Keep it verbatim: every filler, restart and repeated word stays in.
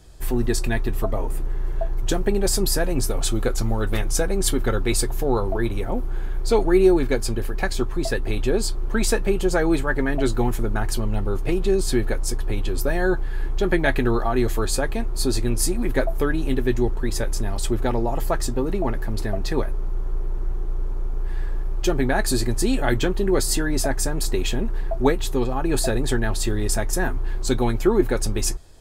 fully disconnected for both. Jumping into some settings though, so we've got some more advanced settings. We've got our basic for our radio. So radio, we've got some different text or preset pages. Preset pages, I always recommend just going for the maximum number of pages. So we've got six pages there. Jumping back into our audio for a second. So as you can see, we've got thirty individual presets now. So we've got a lot of flexibility when it comes down to it. Jumping back, so as you can see, I jumped into a Sirius X M station, which those audio settings are now Sirius X M. So going through, we've got some basic